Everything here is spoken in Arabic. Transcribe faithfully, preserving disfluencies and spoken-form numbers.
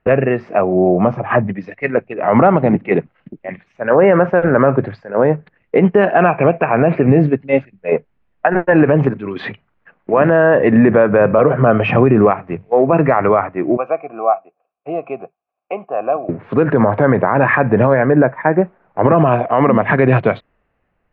مدرس او مثلا حد بيذاكر لك كده، عمرها ما كانت كده. يعني في الثانويه مثلا، لما انا كنت في الثانويه، انت انا اعتمدت على نفسي بنسبه مية في المية. انا اللي بنزل دروسي، وانا اللي ب- ب- بروح مع مشاويري لوحدي، وبرجع لوحدي، وبذاكر لوحدي. هي كده. انت لو فضلت معتمد على حد ان هو يعمل لك حاجه، عمرها ما عمر ما الحاجه دي هتحصل.